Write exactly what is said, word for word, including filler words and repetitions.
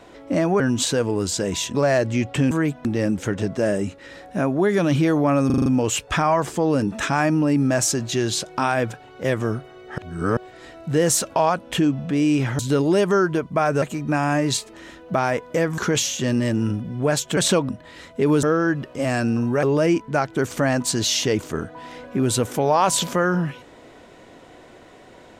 and we're in civilization. Glad you tuned in for today. Uh, we're going to hear one of the most powerful and timely messages I've ever heard. This ought to be delivered by the recognized by every Christian in Western. So it was heard and late Doctor Francis Schaeffer. He was a philosopher.